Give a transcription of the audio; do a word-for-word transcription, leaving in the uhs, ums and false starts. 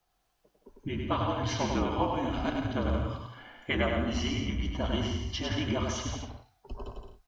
Les paroles sont de Robert Hunter et la musique du guitariste Jerry Garcia.